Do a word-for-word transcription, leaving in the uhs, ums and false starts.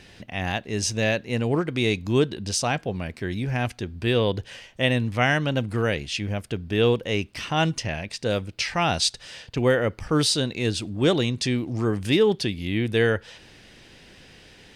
at is that in order to be a good disciple maker, you have to build an environment of grace. You have to build a context of trust to where a person is willing to reveal to you their